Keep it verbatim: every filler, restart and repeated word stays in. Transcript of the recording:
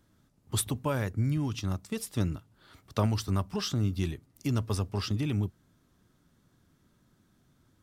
поступает не очень ответственно, потому что на прошлой неделе и на позапрошлой неделе мы